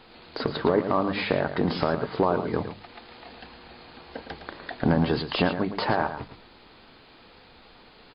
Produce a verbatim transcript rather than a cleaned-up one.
So it's right on the shaft inside the flywheel. And then just gently tap